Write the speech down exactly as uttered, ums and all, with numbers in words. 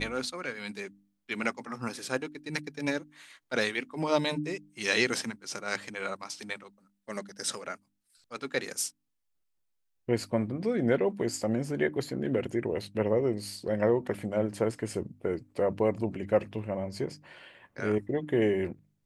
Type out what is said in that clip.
dinero de sobra, obviamente primero comprar lo necesario que tienes que tener para vivir cómodamente y de ahí recién empezar a generar más dinero con, con lo que te sobra, ¿no? ¿O tú querías? Pues con tanto dinero, pues también sería cuestión de invertir, pues, ¿verdad? Es en algo que al final sabes que se te, te va a poder duplicar tus ganancias. Claro. Eh, creo que